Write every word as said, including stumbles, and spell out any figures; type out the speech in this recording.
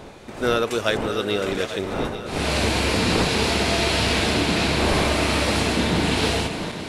इतना ज़्यादा कोई हाइप नज़र नहीं आ रही इलेक्शन की।